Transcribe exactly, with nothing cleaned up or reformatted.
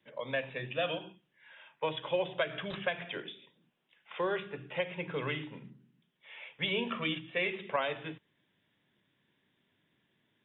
on net sales level was caused by two factors. First, the technical reason. We increased sales prices